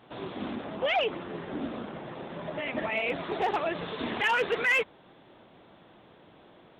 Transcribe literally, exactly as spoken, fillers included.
Wait! Anyway, that was, that was amazing!